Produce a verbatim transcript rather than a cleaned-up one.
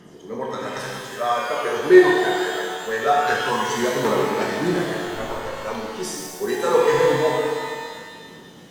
Una mortalidad relativa alta, pero menos que fue la conocida como la, la divina, que era una mortalidad muchísima. Ahorita lo que es el humor